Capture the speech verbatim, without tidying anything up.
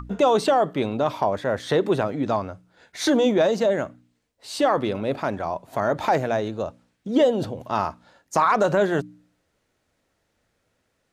掉馅饼的好事谁不想遇到呢？市民袁先生馅饼没盼着，反而盼下来一个烟囱啊，砸的他是